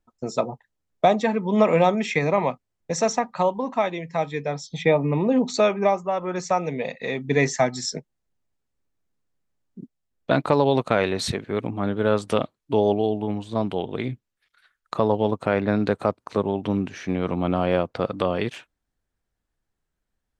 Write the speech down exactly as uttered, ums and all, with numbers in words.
baktığın zaman. Bence hani bunlar önemli şeyler ama mesela sen kalabalık aileyi mi tercih edersin şey anlamında yoksa biraz daha böyle sen de mi e, bireyselcisin? Ben kalabalık aile seviyorum. Hani biraz da doğulu olduğumuzdan dolayı kalabalık ailenin de katkıları olduğunu düşünüyorum hani hayata dair.